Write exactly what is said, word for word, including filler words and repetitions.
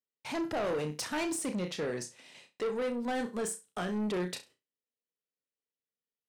tempo and time signatures, the relentless undertones